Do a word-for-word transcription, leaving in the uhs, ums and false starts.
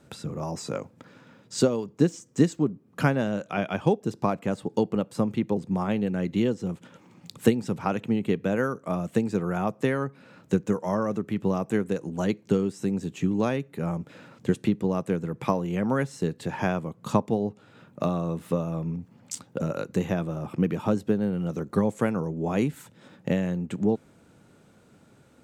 episode also. So this this would kind of, I, I hope this podcast will open up some people's mind and ideas of things of how to communicate better, uh, things that are out there, that there are other people out there that like those things that you like. Um, there's people out there that are polyamorous, that to have a couple of, um, uh, they have a maybe a husband and another girlfriend or a wife, and we'll